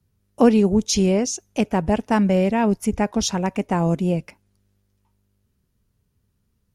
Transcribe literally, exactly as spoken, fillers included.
Hori gutxi ez, eta bertan behera utzitako salaketa horiek.